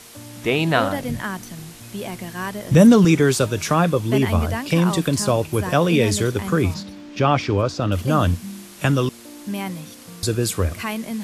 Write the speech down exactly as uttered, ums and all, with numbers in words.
Then the leaders of the tribe of Levi came to consult with Eleazar the priest, Joshua son of Nun, and the leaders of Israel.